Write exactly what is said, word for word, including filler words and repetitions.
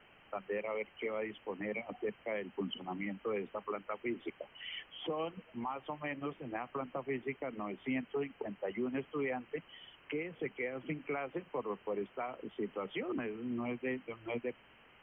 Santander a ver qué va a disponer acerca del funcionamiento de esta planta física. Son más o menos en esa planta física novecientos cincuenta y uno estudiantes que se quedan sin clases por, por esta situación. No es de, no es de